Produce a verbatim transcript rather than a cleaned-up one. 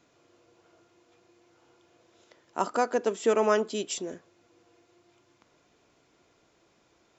ах как это все романтично